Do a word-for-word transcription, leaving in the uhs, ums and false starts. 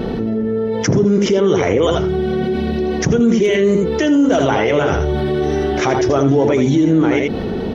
春天来了，春天真的来了，它穿过被阴霾